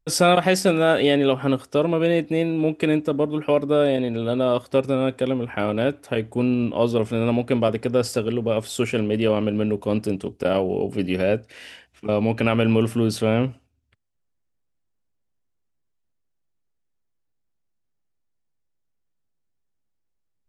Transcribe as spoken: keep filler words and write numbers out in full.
بس انا بحس ان أنا يعني لو هنختار ما بين اتنين، ممكن انت برضو الحوار ده، يعني اللي انا اخترت ان انا اتكلم الحيوانات هيكون اظرف، لان انا ممكن بعد كده استغله بقى في السوشيال ميديا واعمل منه كونتنت وبتاع وفيديوهات، فممكن اعمل مول فلوس، فاهم؟